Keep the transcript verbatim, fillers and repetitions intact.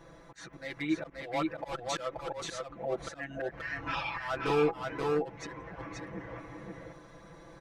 So maybe a maybe or jug or some open and hollow hollow object object.